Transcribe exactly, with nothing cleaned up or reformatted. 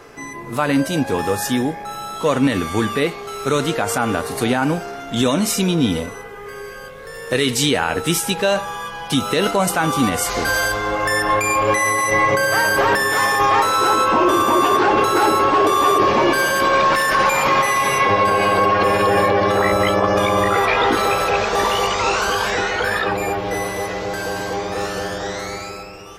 Valentin Teodosiu, Cornel Vulpe, Rodica Sanda Tuțoianu, Ion Siminie. Regia artistică Titel Constantinescu.